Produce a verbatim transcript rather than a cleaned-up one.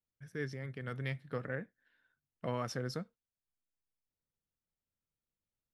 Te decían que no tenías que correr o hacer eso.